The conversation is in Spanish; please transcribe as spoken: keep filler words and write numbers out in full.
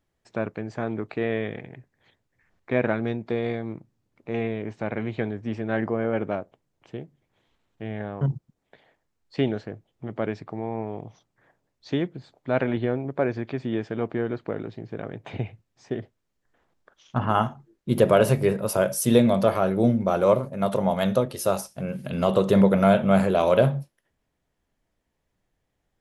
estar pensando que, que realmente mm, eh, estas religiones dicen algo de verdad, ¿sí? Eh, um, sí, no sé, me parece como... Sí, pues la religión me parece que sí es el opio de los pueblos, sinceramente. Sí. Ajá. ¿Y te parece que, o sea, si le encontrás algún valor en otro momento, quizás en, en otro tiempo que no, es- no es el ahora?